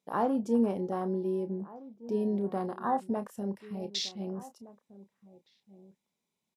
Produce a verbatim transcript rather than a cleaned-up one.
all die Dinge in deinem Leben, denen du deine Aufmerksamkeit schenkst,